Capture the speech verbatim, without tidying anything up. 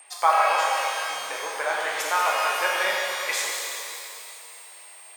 Espárragos interrumpe la entrevista para ofrecerle eso.